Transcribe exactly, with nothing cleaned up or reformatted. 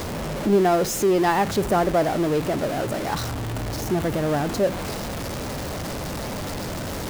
you know, see, and I actually thought about it on the weekend, but I was like, ah, just never get around to it.